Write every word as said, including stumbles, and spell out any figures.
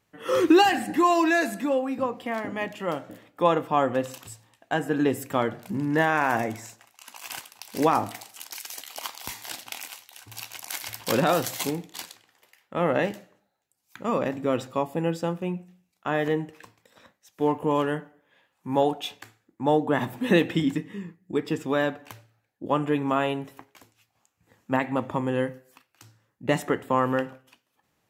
Let's go, let's go. We got Karametra, God of Harvests, as the list card. Nice. Wow. Oh, that was cool. Alright. Oh, Edgar's Coffin or something. Ireland. Spore Crawler. Moch. Mograph Millipede. Witch's Web. Wandering Mind. Magma Pummeler. Desperate Farmer.